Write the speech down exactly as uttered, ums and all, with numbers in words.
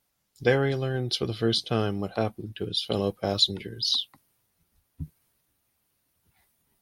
There he learns for the first time what happened to his fellow passengers.